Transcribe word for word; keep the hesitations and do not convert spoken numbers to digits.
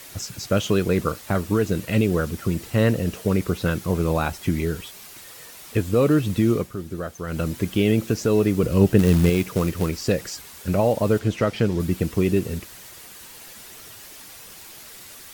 especially labor, have risen anywhere between ten and twenty percent over the last two years. If voters do approve the referendum, the gaming facility would open in May twenty twenty-six, and all other construction would be completed in